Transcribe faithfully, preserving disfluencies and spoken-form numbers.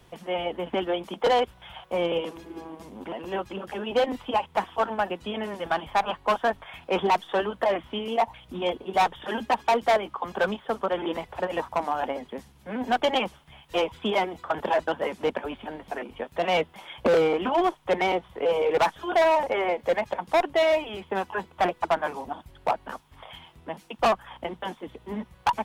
desde, desde el veintitrés, eh, lo, lo que evidencia esta forma que tienen de manejar las cosas es la absoluta desidia y, el, y la absoluta falta de compromiso por el bienestar de los comodorenses. ¿Mm? No tenés eh, cien contratos de, de provisión de servicios, tenés eh, luz, tenés eh, basura, eh, tenés transporte y se me puede estar escapando algunos, cuatro. ¿Me explico? Entonces,